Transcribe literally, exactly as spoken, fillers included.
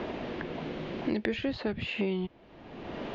напиши сообщение